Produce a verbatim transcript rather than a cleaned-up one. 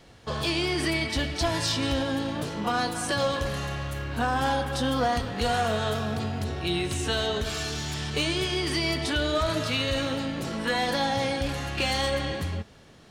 Easy to touch you, but so hard to let go. It's so easy to want you that I